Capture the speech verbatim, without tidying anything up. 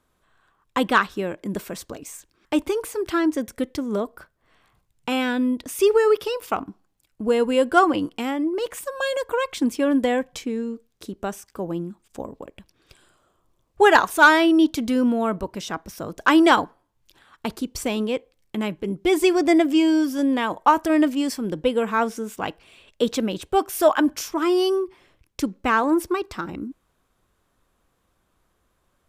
I got here in the first place. I think sometimes it's good to look and see where we came from, where we are going, and make some minor corrections here and there to keep us going forward. What else? I need to do more bookish episodes. I know. I keep saying it, and I've been busy with interviews and now author interviews from the bigger houses like H M H Books, so I'm trying to balance my time